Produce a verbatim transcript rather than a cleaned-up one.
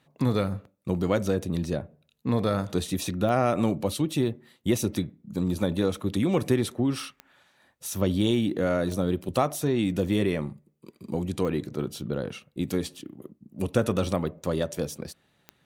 Ну да. Но убивать за это нельзя. Ну да. То есть, и всегда, ну, по сути, если ты, не знаю, делаешь какой-то юмор, ты рискуешь своей, не знаю, репутацией и доверием аудитории, которую ты собираешь. И то есть, вот это должна быть твоя ответственность.